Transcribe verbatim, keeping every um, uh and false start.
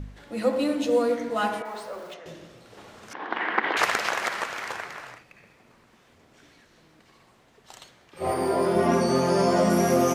We hope you enjoy Black Forest Overture.